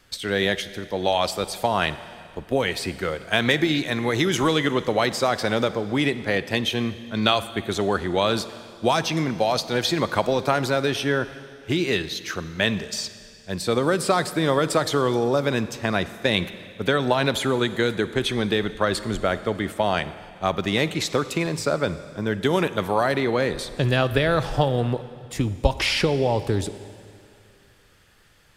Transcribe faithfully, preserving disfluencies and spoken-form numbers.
Yesterday, he actually took the loss. That's fine. But boy, is he good. And maybe, and he was really good with the White Sox, I know that, but we didn't pay attention enough because of where he was. Watching him in Boston, I've seen him a couple of times now this year. He is tremendous. And so the Red Sox, you know, Red Sox are eleven and ten, I think, but their lineup's really good. They're pitching when David Price comes back. They'll be fine. Uh, but the Yankees, thirteen and seven, and they're doing it in a variety of ways. And now they're home to Buck Showalter's